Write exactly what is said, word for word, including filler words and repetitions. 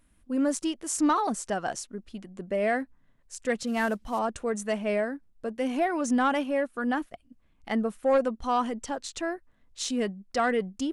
"We must eat the smallest of us," repeated the bear, stretching out a paw towards the hare. But the hare was not a hare for nothing, and before the paw had touched her, she had darted deep